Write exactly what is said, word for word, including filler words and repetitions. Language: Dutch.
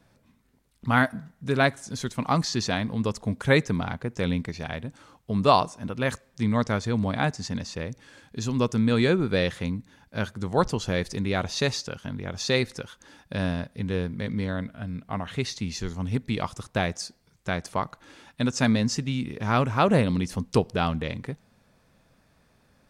Maar er lijkt een soort van angst te zijn om dat concreet te maken ter linkerzijde. Omdat, en dat legt die Nordhaus heel mooi uit in zijn essay, is omdat de milieubeweging eigenlijk de wortels heeft in de jaren zestig en de jaren zeventig. Uh, in de meer een, een anarchistisch, soort van hippie-achtig tijd, tijdvak. En dat zijn mensen die houden, houden helemaal niet van top-down denken.